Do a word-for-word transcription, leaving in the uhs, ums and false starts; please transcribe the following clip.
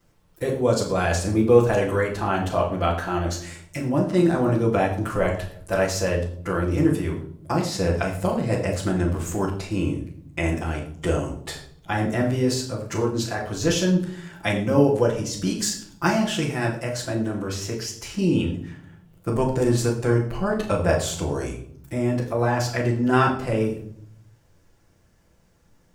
It was a blast, and we both had a great time talking about comics. And one thing I want to go back and correct that I said during the interview. I said I thought I had X-Men number fourteen, and I don't. I am envious of Jordan's acquisition. I know of what he speaks. I actually have X-Men number sixteen, the book that is the third part of that story. And alas, I did not pay